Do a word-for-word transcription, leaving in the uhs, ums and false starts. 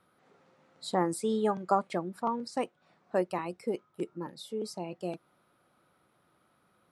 嘗試用各種方式去解決粵文書寫嘅